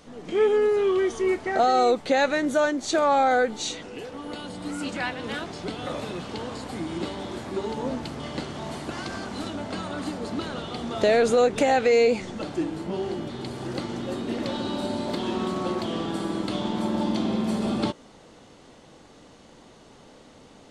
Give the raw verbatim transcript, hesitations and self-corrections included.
Woohoo! We see you, Kevin. Oh, Kevin's on charge. Is he driving now? There's little Kevy.